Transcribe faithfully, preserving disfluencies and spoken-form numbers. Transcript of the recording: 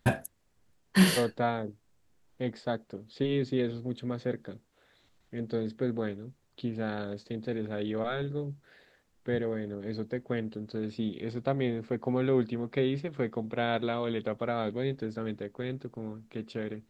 Total, exacto. Sí, sí, eso es mucho más cerca. Entonces, pues bueno, quizás te interesa ahí o algo, pero bueno, eso te cuento. Entonces, sí, eso también fue como lo último que hice, fue comprar la boleta para Bad Bunny, entonces también te cuento como qué chévere.